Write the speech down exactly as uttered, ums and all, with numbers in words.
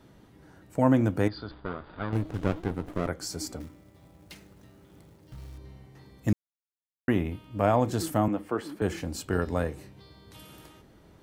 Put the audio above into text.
forming the basis for a highly productive aquatic system. In nineteen oh three, biologists found the first fish in Spirit Lake.